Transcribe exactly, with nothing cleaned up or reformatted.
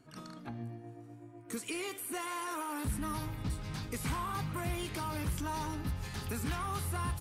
Cause it's there or it's not, it's heartbreak or it's love. There's no such